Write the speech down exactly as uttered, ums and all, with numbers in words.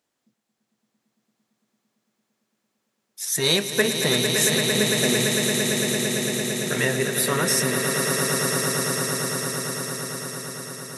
Sempre tem. A minha vida funciona assim.